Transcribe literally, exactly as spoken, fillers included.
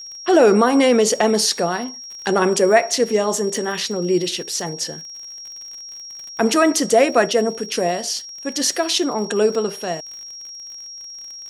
Hello, my name is Emma Skye, and I'm Director of Yale's International Leadership Center. I'm joined today by Jenna Petraeus for a discussion on global affairs.